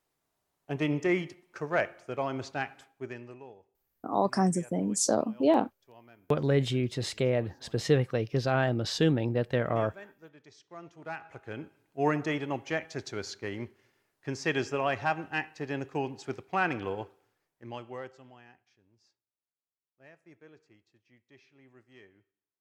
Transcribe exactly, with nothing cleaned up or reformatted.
and indeed correct that I must act within the law. All kinds of things. So, yeah. What led you to SCAD specifically? Because I am assuming that there are... In the event that a disgruntled applicant, or indeed an objector to a scheme, considers that I haven't acted in accordance with the planning law, in my words or my actions, they have the ability to judicially review